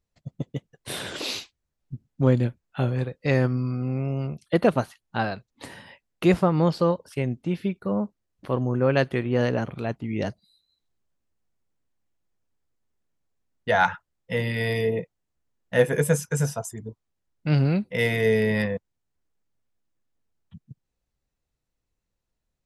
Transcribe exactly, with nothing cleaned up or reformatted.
Bueno, a ver, em, esta es fácil. A ver, ¿qué famoso científico formuló la teoría de la relatividad? Ya. Eh, ese, ese es, ese es fácil. Ujú. Eh,